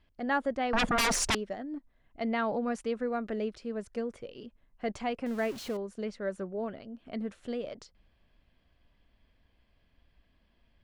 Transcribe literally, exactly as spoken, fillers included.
Another day with Stephen, and now almost everyone believed he was guilty, had taken Rachel's letter as a warning and had fled.